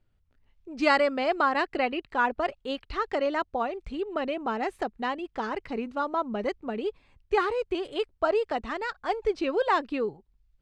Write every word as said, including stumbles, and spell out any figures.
જ્યારે મેં મારા ક્રેડિટ કાર્ડ પર એકઠા કરેલા પોઈન્ટથી મને મારા સપનાની કાર ખરીદવામાં મદદ મળી ત્યારે તે એક પરીકથાના અંત જેવું લાગ્યું.